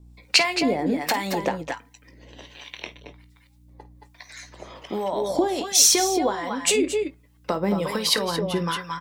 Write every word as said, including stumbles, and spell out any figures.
詹岩翻译的。我会修玩具。宝贝，你会修玩具吗？